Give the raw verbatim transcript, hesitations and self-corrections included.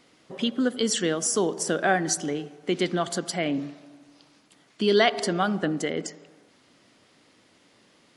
The people of Israel sought so earnestly, they did not obtain. The elect among them did.